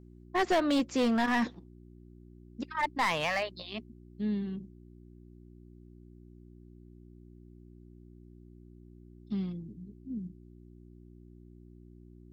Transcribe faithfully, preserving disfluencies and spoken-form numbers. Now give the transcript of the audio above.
น่าจะมีจริงนะคะญาติไหนอะไรอย่างงี้อืมอืม